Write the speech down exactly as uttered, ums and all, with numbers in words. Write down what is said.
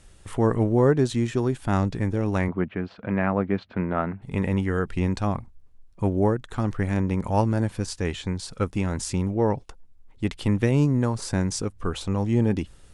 for a word is usually found in their languages analogous to none in any European tongue, a word comprehending all manifestations of the unseen world, yet conveying no sense of personal unity.